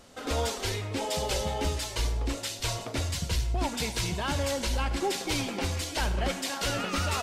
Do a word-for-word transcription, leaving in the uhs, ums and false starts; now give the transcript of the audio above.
Publicidades La Cookie, la reina del sabor.